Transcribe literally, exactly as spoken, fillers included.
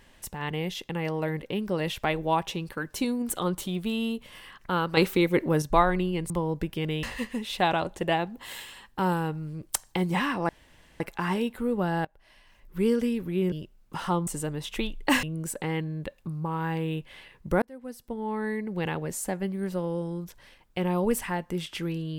Spanish, and I learned English by watching cartoons on T V. Uh, my favorite was Barney and Simple Beginning. Shout out to them. Um, and yeah, like, like I grew up really, really hum Sesame Street things, and my brother was born when I was seven years old, and I always had this dream